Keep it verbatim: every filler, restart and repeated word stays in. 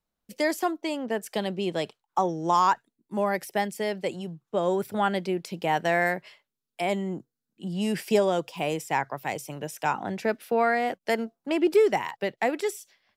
if there's something that's going to be like a lot more expensive that you both want to do together and you feel okay sacrificing the Scotland trip for it, then maybe do that. But I would just